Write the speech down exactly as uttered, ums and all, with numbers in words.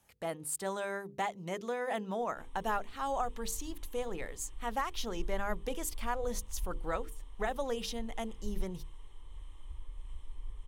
Ben Stiller, Bette Midler, and more about how our perceived failures have actually been our biggest catalysts for growth, revelation, and even